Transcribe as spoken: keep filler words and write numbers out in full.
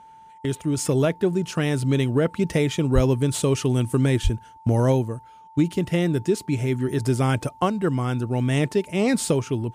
is through selectively transmitting reputation-relevant social information. Moreover, we contend that this behavior is designed to undermine the romantic and social